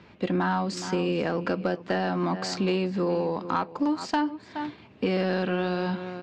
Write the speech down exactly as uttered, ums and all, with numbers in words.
pirmiausiai L G B T moksleivių apklausą ir